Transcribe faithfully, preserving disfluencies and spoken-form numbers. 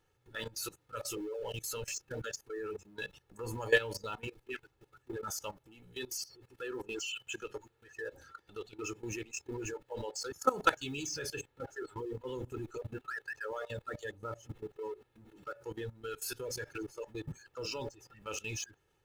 Ukraińców pracują, oni chcą ściągać swoje rodziny, rozmawiają z nami, wiemy, co za chwilę nastąpi, więc tutaj również przygotowujemy się do tego, żeby udzielić tym ludziom pomocy. Są takie miejsca, jesteśmy z wojewodą, który koordynuje te działania, tak jak zawsze, bo to, tak powiem, w sytuacjach kryzysowych to rząd jest najważniejszy.